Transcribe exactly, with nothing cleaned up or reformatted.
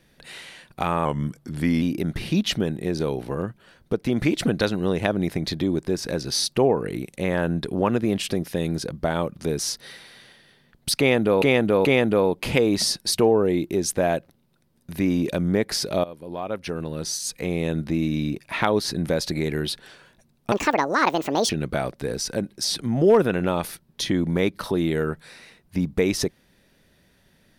Um, the impeachment is over, but the impeachment doesn't really have anything to do with this as a story. And one of the interesting things about this scandal, scandal, scandal, case story is that the a mix of a lot of journalists and the House investigators uncovered a lot of information about this, and more than enough to make clear the basic